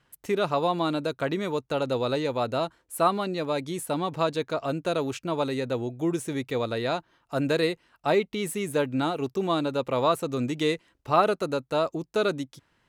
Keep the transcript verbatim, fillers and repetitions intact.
ಸ್ಥಿರ ಹವಾಮಾನದ ಕಡಿಮೆ ಒತ್ತಡದ ವಲಯವಾದ ಸಾಮಾನ್ಯವಾಗಿ ಸಮಭಾಜಕ ಅಂತರ ಉಷ್ಣವಲಯದ ಒಗ್ಗೂಡಿಸುವಿಕೆ ವಲಯ ಅಂದರೆ ಐಟಿಸಿ ಝಡ್ ನ ಋತುಮಾನದ ಪ್ರವಾಸದೊಂದಿಗೆ ಭಾರತದತ್ತ ಉತ್ತರ ದಿಕ್ಕಿ